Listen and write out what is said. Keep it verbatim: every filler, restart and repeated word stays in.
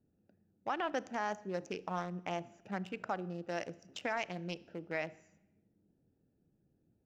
One of the tasks we'll take on as country coordinator is to try and make progress.